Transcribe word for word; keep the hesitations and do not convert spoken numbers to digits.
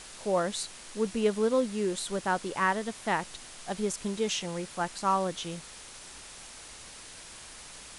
course, would be of little use without the added effect of his condition reflexology.